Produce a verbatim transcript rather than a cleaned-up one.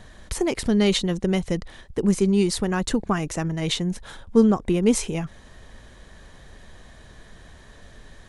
An explanation of the method that was in use when I took my examinations will not be amiss here.